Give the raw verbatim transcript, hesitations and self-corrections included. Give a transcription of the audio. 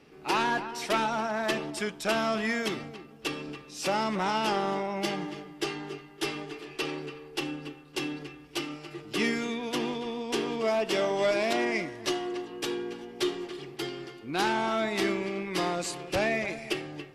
I tried to tell you somehow you had your way, now you must pay.